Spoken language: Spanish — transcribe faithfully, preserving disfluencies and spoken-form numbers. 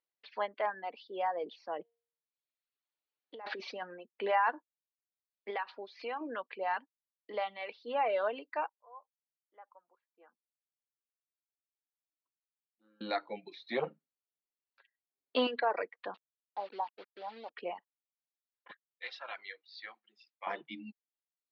fuente de energía del Sol. La fisión nuclear, la fusión nuclear, la energía eólica o la combustión. ¿La combustión? Incorrecto, es la fusión nuclear. Esa era mi opción principal y